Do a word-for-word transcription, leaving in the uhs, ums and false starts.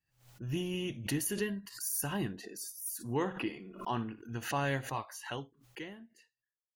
The dissident scientists working on the Firefox Help Gantt